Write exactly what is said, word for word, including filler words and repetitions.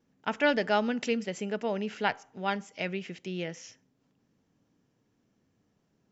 after all the government claims that Singapore only floods once every fifty years